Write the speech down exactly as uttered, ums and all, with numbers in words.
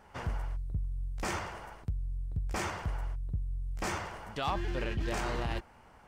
Добре,